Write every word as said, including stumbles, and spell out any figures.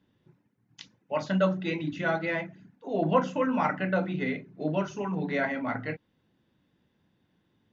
Percent of के नीचे आ गया है, तो ओवरसोल्ड मार्केट अभी है, ओवरसोल्ड हो गया है मार्केट।